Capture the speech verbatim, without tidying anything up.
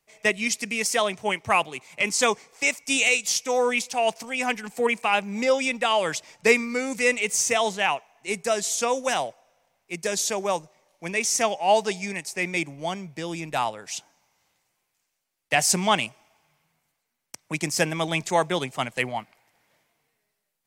That used to be a selling point probably. And so fifty-eight stories tall, three hundred forty-five million dollars. They move in, it sells out. It does so well. It does so well. When they sell all the units, they made one billion dollars. That's some money. We can send them a link to our building fund if they want.